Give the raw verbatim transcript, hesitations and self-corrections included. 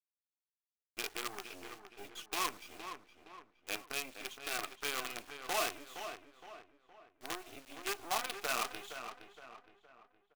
that there was an explosion and things just kind of fell in place, where did you get life out of this?